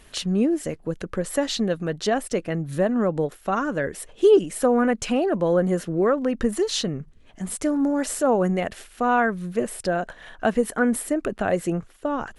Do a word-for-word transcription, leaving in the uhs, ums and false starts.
music with the procession of majestic and venerable fathers, he so unattainable in his worldly position, and still more so in that far vista of his unsympathizing thoughts.